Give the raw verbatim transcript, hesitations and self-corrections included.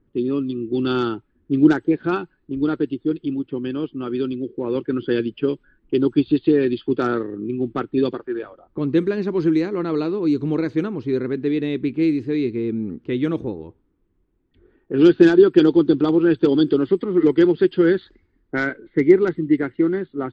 tenido ninguna ninguna queja, ninguna petición y mucho menos no ha habido ningún jugador que nos haya dicho que no quisiese disputar ningún partido a partir de ahora. ¿Contemplan esa posibilidad? ¿Lo han hablado? Oye, ¿cómo reaccionamos si de repente viene Piqué y dice, oye, que, que yo no juego? Es un escenario que no contemplamos en este momento. Nosotros lo que hemos hecho es uh, seguir las indicaciones, las